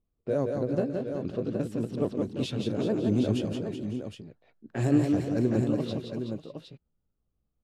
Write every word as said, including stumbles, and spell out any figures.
لا، هو الكلام ده الفضل بس ما تروح ما تجيش عند العلم يمين او شمال، يمين او شمال. اهم حاجه قبل ما تقف قبل ما تقف